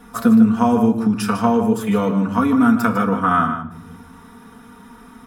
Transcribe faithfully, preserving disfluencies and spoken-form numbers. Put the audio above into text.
ساختمون‌ها و کوچه‌ها و خیابون‌های منطقه رو هم